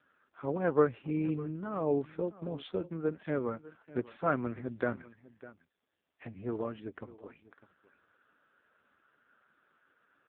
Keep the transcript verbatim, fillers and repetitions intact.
However, he now felt more certain than ever that Simon had done it, and he lodged a complaint.